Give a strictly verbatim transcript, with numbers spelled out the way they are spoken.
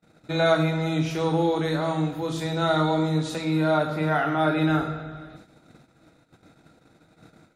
بالله من شرور أنفسنا ومن سيئات أعمالنا